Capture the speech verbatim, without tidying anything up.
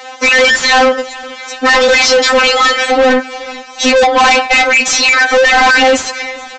Lyrics out. Revelation twenty-one four. He will wipe every tear from their eyes.